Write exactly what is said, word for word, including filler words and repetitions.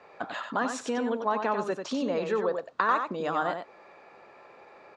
My skin looked like I was a teenager with acne on it.